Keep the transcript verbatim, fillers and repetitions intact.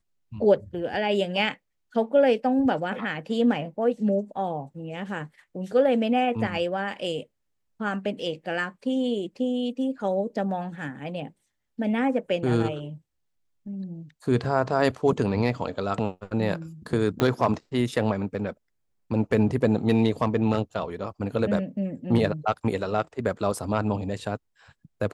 กดหรืออะไรอย่างเงี้ยเขาก็เลยต้องแบบว่าหาที่ใหม่ก็ move ออกอย่างเงี้ยค่ะอุ้นก็เลยไม่แน่ใจว่าเอความเป็นเอกลักษณ์ที่ที่ที่เขาจะมองหาเนี่ยมันน่าจะเป็นคืออะไรอืมคือถ้าถ้าให้พูดถึงในแง่ของเอกลักษณ์อืเนี่ยมคือด้วยความที่เชียงใหม่มันเป็นแบบมันเป็นที่เป็นมันมีความเป็นเมืองเก่าอยู่เนาะมันก็เลอืยแบมบอืมอืมีมเอกลักษณ์มีเอกลักษณ์ที่แบบเราสามารถมองเห็นได้ชัดแต่